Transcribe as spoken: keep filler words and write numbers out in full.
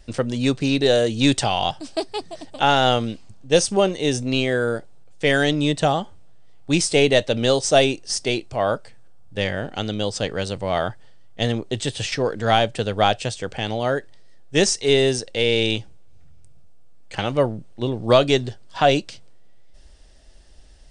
from the U P to Utah. um, this one is near Farron, Utah. We stayed at the Millsite State Park there on the Millsite Reservoir, and it's just a short drive to the Rochester Panel Art. This is a kind of a little rugged hike.